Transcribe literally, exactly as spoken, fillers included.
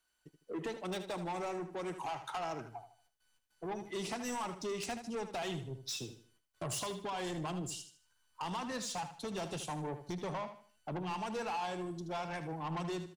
এটা অনেকটা মরার উপরে খাড়ার ঘা, এবং এইখানেও আর কি এই ক্ষেত্রেও তাই হচ্ছে। স্বল্প আয়ের মানুষ, আমাদের স্বার্থ যাতে সংরক্ষিত হয় এবং আমাদের আয় রোজগার এবং আমাদের